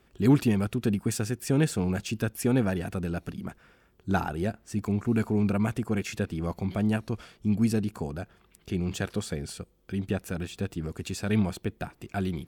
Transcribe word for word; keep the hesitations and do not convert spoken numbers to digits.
Le ultime battute di questa sezione sono una citazione variata della prima. L'aria si conclude con un drammatico recitativo accompagnato in guisa di coda, che in un certo senso rimpiazza il recitativo che ci saremmo aspettati all'inizio.